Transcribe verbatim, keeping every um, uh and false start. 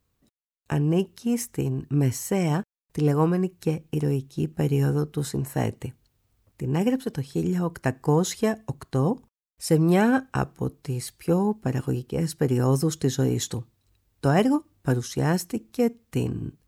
Ανήκει στην μεσαία, τη λεγόμενη και ηρωική περίοδο του συνθέτη. Την έγραψε το χίλια οκτακόσια οκτώ σε μια από τις πιο παραγωγικές περιόδους της ζωής του. Το έργο παρουσιάστηκε την